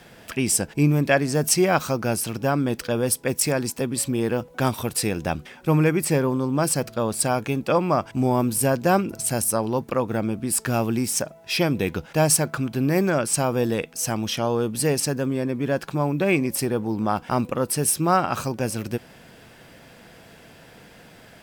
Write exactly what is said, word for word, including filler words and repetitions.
ტყის ინვენტარიზაცია ახალგაზრდა მეტყევე სპეციალისტების მიერ განხორციელდა, რომლებიც ეროვნულმა სატყეო სააგენტომ მოამზადა სასწავლო პროგრამების გავლის შემდეგ. დასაქმდნენ საველე სამუშაოებზე ეს ადამიანები, რა თქმა უნდა, ინიცირებულმა ამ პროცესმა ახალგაზრდებს